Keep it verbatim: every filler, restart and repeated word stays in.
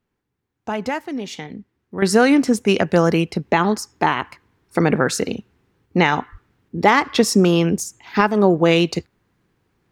By definition, resilience is the ability to bounce back from adversity. Now, that just means having a way to